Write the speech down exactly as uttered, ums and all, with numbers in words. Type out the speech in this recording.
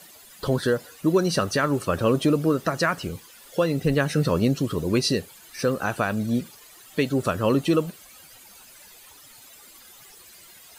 同时，如果你想加入反潮流俱乐部的大家庭，欢迎添加生小音助手的微信生 F M 一，备注反潮流俱乐部。